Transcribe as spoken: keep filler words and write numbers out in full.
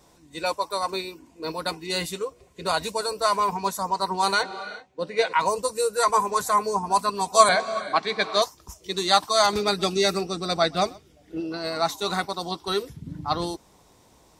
জিলা উপায়ুক্তক আমি মেমোৰাণ্ডাম দি আহিছিলোঁ, কিন্তু আজি পৰ্যন্ত আমাৰ সমস্যা সমাধান হোৱা নাই। গতিকে আগন্তুক যদি আমাৰ সমস্যাসমূহ সমাধান নকৰে মাটিৰ ক্ষেত্ৰত, কিন্তু ইয়াতকৈ আমি মানে জংগী আন্দোলন কৰিবলৈ বাধ্য হ'ম। ৰাষ্ট্ৰীয় ঘাইপথ অৱৰোধ কৰিম আৰু